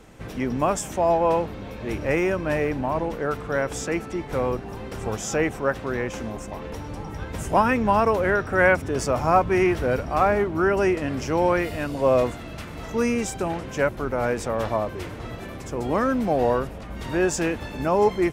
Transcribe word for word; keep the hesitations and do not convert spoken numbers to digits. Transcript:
You must follow the A M A Model Aircraft Safety Code for safe recreational flying. Flying model aircraft is a hobby that I really enjoy and love. Please don't jeopardize our hobby. To learn more, visit know